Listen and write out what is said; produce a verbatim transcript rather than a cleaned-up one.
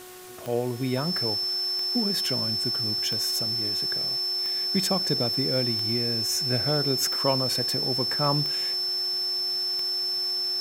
Paul Wianco, who has joined the group just some years ago. We talked about the early years, the hurdles Kronos had to overcome,